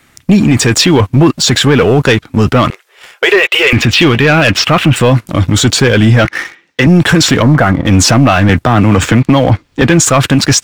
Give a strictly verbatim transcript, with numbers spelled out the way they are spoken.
ni initiativer mod seksuelle overgreb mod børn. Og et af de her initiativer, det er, at straffen for, og nu citerer jeg lige her, anden kønslig omgang end samleje med et barn under femten år, ja, den straf, den skal